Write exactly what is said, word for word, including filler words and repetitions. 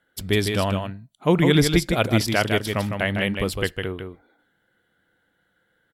based on how realistic are these targets from timeline perspective.